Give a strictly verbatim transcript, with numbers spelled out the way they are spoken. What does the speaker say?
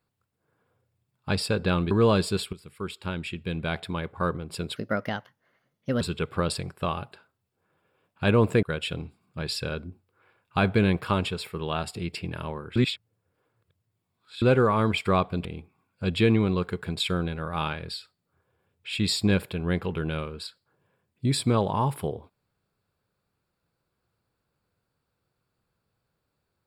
I sat down and realized this was the first time she'd been back to my apartment since we broke up. It was a depressing thought. I don't think, Gretchen, I said. I've been unconscious for the last eighteen hours. She let her arms drop into me, a genuine look of concern in her eyes. She sniffed and wrinkled her nose. You smell awful.